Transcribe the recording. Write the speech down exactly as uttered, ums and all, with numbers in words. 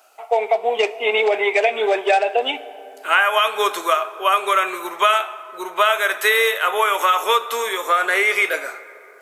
Akkon qabu jettiini walii galanii wal jaalatanii. Haa waan gootu gaa waan godhan gurbaa gurbaa gartee aboo yookaan kootu yookaan hiikii dhagaa.